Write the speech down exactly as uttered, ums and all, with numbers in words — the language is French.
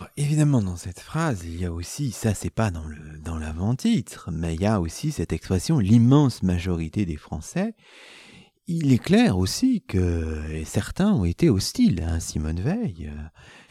Évidemment, dans cette phrase, il y a aussi, ça c'est pas dans le dans l'avant-titre, mais il y a aussi cette expression, l'immense majorité des Français. Il est clair aussi que certains ont été hostiles à Simone Veil.